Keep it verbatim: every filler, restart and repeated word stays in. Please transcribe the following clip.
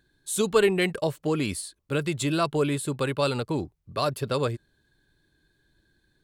Superintendent of police ప్రతి జిల్లా police పరిపాలనకు బాధ్యత వహి.